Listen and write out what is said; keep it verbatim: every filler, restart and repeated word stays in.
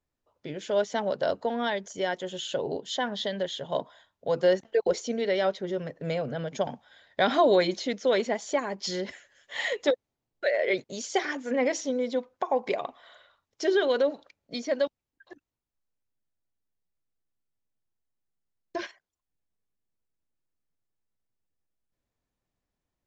比如说像我的肱二肌啊，就是手上伸的时候，我的对我心率的要求就没没有那么重。然后我一去做一下下肢，就对，一下子那个心率就爆表，就是我都以前都